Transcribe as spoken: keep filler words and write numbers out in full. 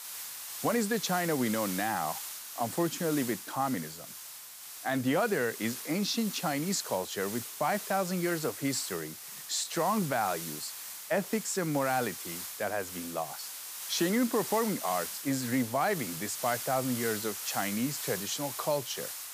One is the China we know now, unfortunately with communism. And the other is ancient Chinese culture with five thousand years of history, strong values, ethics and morality that has been lost. Shenyun Performing Arts is reviving this five thousand years of Chinese traditional culture.